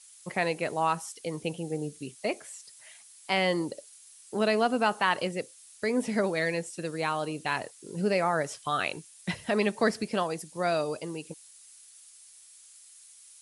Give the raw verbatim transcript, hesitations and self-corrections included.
kind of get lost in thinking they need to be fixed. And what I love about that is it brings their awareness to the reality that who they are is fine. I mean, of course, we can always grow and we can